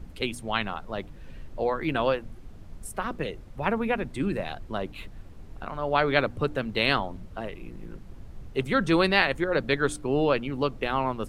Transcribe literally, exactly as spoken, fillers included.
case, why not? Like, or, you know, it, stop it. Why do we got to do that? Like, I don't know why we got to put them down. I, if you're doing that, if you're at a bigger school and you look down on the